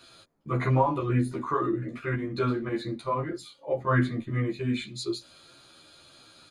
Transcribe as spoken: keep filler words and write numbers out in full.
The commander leads the crew, including designating targets, operating communication systems,